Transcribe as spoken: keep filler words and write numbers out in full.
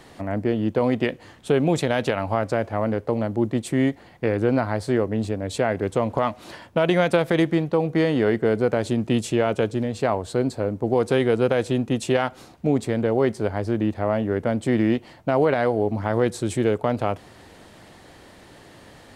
往南边移动一点，所以目前来讲的话，在台湾的东南部地区，也仍然还是有明显的下雨的状况。那另外在菲律宾东边有一个热带性低气压，在今天下午生成，不过这个热带性低气压目前的位置还是离台湾有一段距离。那未来我们还会持续的观察。